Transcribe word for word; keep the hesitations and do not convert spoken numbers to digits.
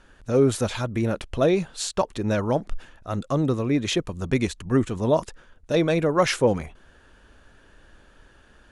Those that had been at play stopped in their romp, and under the leadership of the biggest brute of the lot, they made a rush for me.